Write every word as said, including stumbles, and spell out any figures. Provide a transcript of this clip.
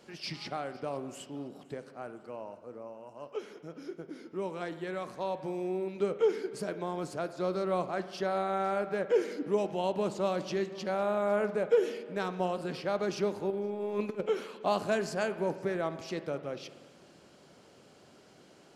چی کردن سوخت خرگاه را، رقیه را خوابوند، امام سجاده راحت کرد، رباب ساکت کرد، نماز شبشو خوند، آخر سر گفت برم پیش داداشم.